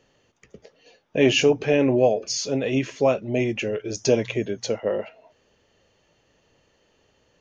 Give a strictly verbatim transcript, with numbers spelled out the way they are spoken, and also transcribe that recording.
A Chopin waltz in A-flat major is dedicated to her.